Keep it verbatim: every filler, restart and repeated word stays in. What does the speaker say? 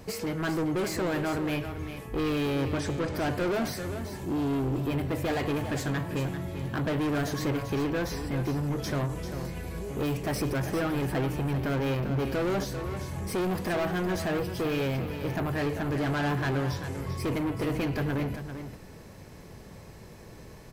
Les mando un beso enorme, eh, por supuesto, a todos y, y en especial a aquellas personas que han perdido a sus seres queridos. Sentimos mucho esta situación y el fallecimiento de, de todos. Seguimos trabajando, sabéis que estamos realizando llamadas a los siete mil trescientos noventa